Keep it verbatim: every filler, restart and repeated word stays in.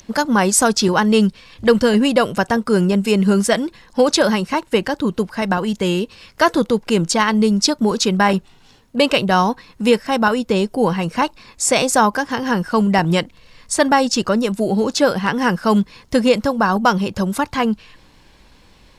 các máy soi chiếu an ninh, đồng thời huy động và tăng cường nhân viên hướng dẫn, hỗ trợ hành khách về các thủ tục khai báo y tế, các thủ tục kiểm tra an ninh trước mỗi chuyến bay. Bên cạnh đó, việc khai báo y tế của hành khách sẽ do các hãng hàng không đảm nhận. Sân bay chỉ có nhiệm vụ hỗ trợ hãng hàng không thực hiện thông báo bằng hệ thống phát thanh